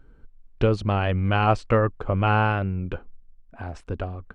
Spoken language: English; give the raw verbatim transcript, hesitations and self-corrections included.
"Does my master command?" asked the dog.